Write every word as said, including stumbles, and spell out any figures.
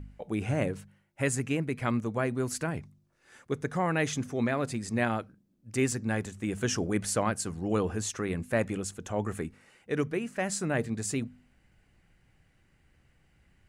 What we have has again become the way we'll stay. With the coronation formalities now designated the official websites of royal history and fabulous photography, it'll be fascinating to see